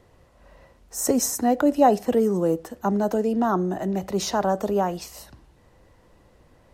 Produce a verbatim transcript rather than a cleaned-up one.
Saesneg oedd iaith yr aelwyd am nad oedd ei mam yn medru siarad yr iaith.